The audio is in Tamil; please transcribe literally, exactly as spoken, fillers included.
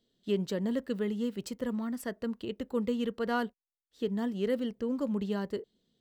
என் ஜன்னலுக்கு வெளியே விசித்திரமான சத்தம் கேட்டுக்கொண்டே இருப்பதால் என்னால் இரவில் தூங்க முடியாது.